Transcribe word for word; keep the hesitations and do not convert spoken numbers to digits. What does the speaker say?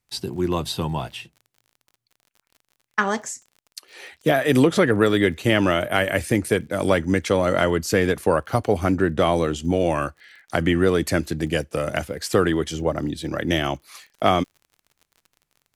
that we love so much. Alex? Yeah, it looks like a really good camera. I, I think that, uh, like Mitchell, I, I would say that for a couple hundred dollars more, I'd be really tempted to get the F X thirty, which is what I'm using right now. Um,